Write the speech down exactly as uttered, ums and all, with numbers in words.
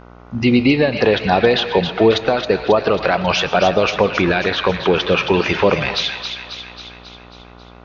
dividida en tres naves compuestas de cuatro tramos separados por pilares compuestos cruciformes.